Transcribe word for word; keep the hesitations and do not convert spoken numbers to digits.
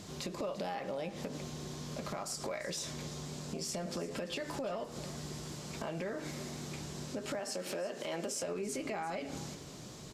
to quilt diagonally across squares. You simply put your quilt under the presser foot and the Sew Easy guide.